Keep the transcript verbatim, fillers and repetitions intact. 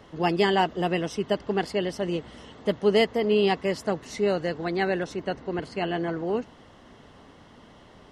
guanyar la, la velocitat comercial, és a dir, de poder tenir aquesta opció de guanyar velocitat comercial en el bus.